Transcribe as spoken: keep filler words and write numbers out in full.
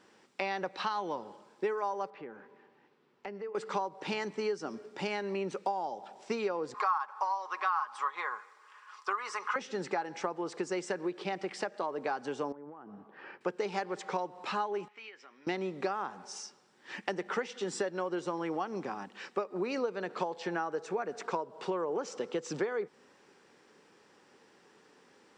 and Apollo. They were all up here. And it was called pantheism. Pan means all. Theo is God. All the gods were here. The reason Christians got in trouble is because they said we can't accept all the gods, there's only one. But they had what's called polytheism, many gods. And the Christians said, no, there's only one God. But we live in a culture now that's what? It's called pluralistic. It's very